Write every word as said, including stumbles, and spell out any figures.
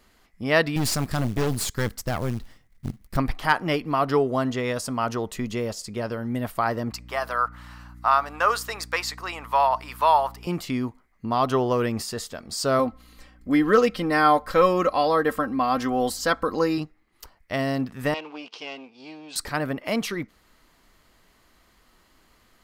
You had to use some kind of build script that would concatenate module one dot J S and module two dot J S together and minify them together. Um, and those things basically involve, evolved into module loading systems. So we really can now code all our different modules separately, and then we can use kind of an entry